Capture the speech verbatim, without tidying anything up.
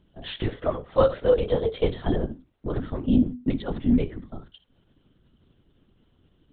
Stiftung Volkssolidarität Halle wurde von ihm mit auf den Weg gebracht.